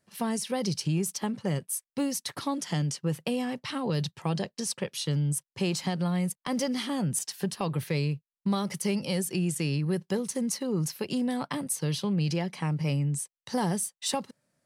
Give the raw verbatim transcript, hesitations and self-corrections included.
provides ready-to-use templates, boost content with A I-powered product descriptions, page headlines, and enhanced photography. Marketing is easy with built-in tools for email and social media campaigns. Plus, Shop